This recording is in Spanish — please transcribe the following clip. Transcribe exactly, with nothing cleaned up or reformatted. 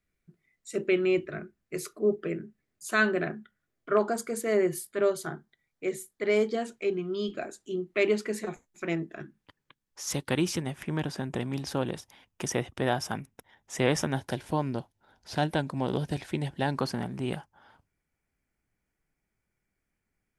Se penetran, escupen, sangran, rocas que se destrozan, estrellas enemigas, imperios que se afrentan. Se acarician efímeros entre mil soles que se despedazan, se besan hasta el fondo, saltan como dos delfines blancos en el día.